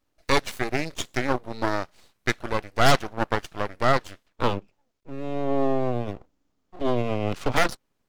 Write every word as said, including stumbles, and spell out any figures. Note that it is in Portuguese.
é diferente? Tem alguma peculiaridade, alguma particularidade? Bom, o, o churrasco